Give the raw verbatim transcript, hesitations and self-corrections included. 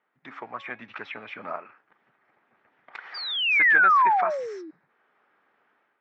de formation et d'éducation nationale. Cette jeunesse fait face